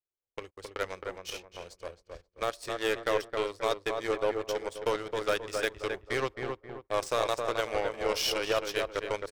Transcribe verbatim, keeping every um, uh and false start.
koliko je spreman da uči nove stvari. Naš cilj je, kao što znate, bio da obučimo sto ljudi za I T sektor u Pirotu, a sada nastavljamo još jače ka tom